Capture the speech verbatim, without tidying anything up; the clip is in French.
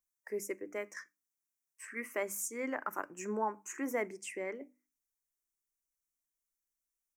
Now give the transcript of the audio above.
que c'est peut-être plus facile, enfin du moins plus habituel